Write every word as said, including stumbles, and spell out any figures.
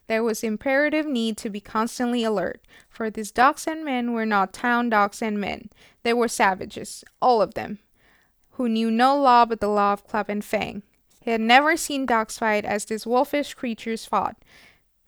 There was imperative need to be constantly alert, for these Dachshund men were not town Dachshund men. They were savages, all of them, who knew no law but the law of club and fang. He had never seen dogs fight as these wolfish creatures fought.